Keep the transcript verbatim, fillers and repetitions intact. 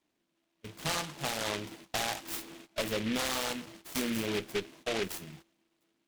The compound acts as a non-cumulative poison.